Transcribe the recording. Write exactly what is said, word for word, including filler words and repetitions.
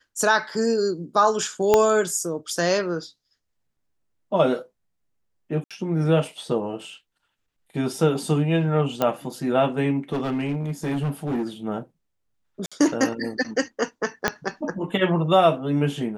Será que vale o esforço, percebes? Olha, eu costumo dizer às pessoas que se, se o dinheiro não lhes dá felicidade, deem-me todo a mim e sejam felizes, não é? Ah, porque é verdade, imagina.